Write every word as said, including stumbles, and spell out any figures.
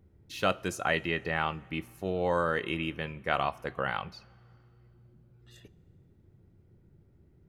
shut this idea down before it even got off the ground.